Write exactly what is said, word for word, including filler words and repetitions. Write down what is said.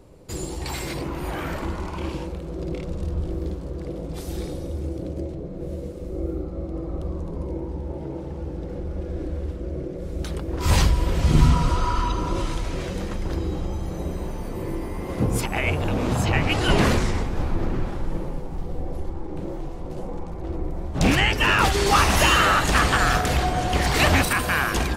내가 왔다!